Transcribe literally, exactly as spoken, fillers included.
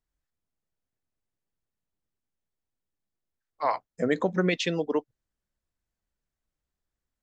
Ó, eu me comprometi no grupo.